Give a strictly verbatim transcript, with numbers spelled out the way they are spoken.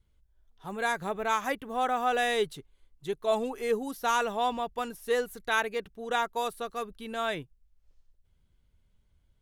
हमरा घबराहटि भऽ रहल अछि जे कहूँ एहू साल हम अपन सेल्स टारगेट पूरा कऽ सकब कि नहि।